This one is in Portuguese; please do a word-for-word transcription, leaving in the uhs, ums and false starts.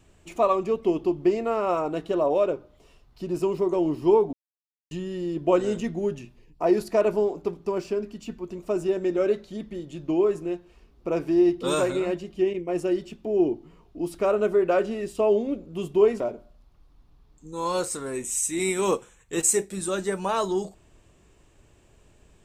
te falar onde eu tô. Eu tô bem na, naquela hora que eles vão jogar um jogo de bolinha de gude. Aí os caras vão estão achando que, tipo, tem que fazer a melhor equipe de dois, né? Pra ver quem vai ganhar Aham. de quem. Mas aí, tipo, os caras, na verdade, só um dos dois, cara. Nossa, velho, sim, ô, esse episódio é maluco.